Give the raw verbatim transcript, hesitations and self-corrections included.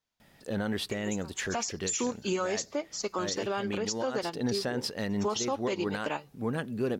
An understanding of the church tradition. Sur y oeste se conservan restos del antiguo foso perimetral. We're not good at